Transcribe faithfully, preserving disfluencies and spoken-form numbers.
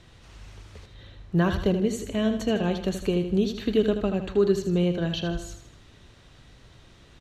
Nach der Missernte reicht das Geld nicht für die Reparatur des Mähdreschers.